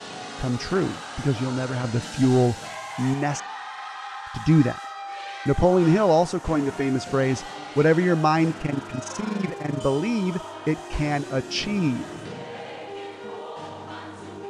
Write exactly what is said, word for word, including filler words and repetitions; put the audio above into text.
come true because you'll never have the fuel necessary to do that. Napoleon Hill also coined the famous phrase, whatever your mind can conceive and believe, it can achieve.